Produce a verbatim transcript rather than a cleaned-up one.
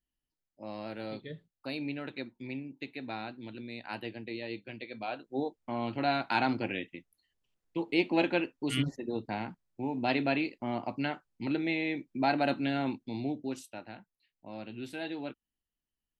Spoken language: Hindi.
और अ, ठीक है। कई मिनट के मिनट के बाद, मतलब मैं आधे घंटे या एक घंटे के बाद वो अ, थोड़ा आराम कर रहे थे। तो एक वर्कर उसमें हम्म। से जो था, वो बारी बारी अपना, मतलब मैं बार बार अपना मुंह पोंछता था, और दूसरा जो वर्कर